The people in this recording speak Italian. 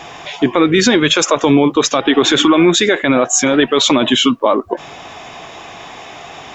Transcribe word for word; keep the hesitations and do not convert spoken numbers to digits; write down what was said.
Il Paradiso invece è stato molto statico sia sulla musica che nell'azione dei personaggi sul palco.